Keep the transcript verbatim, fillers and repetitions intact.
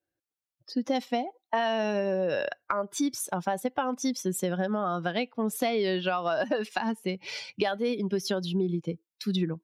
Tout à fait. Heu, un tips, enfin c'est pas un tips, c'est vraiment un vrai conseil, genre, heu, enfin c'est garder une posture d'humilité tout du long.